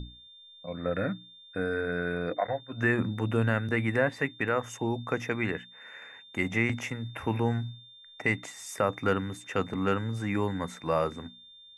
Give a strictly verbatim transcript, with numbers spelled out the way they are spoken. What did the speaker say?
oraları. Ee, ama bu de, bu dönemde gidersek biraz soğuk kaçabilir. Gece için tulum, teçhizatlarımız, çadırlarımız iyi olması lazım.